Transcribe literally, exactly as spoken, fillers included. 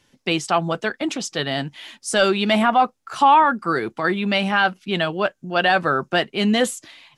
based on what they're interested in. So you may have a car group, or you may have, you know, what, whatever. But in this,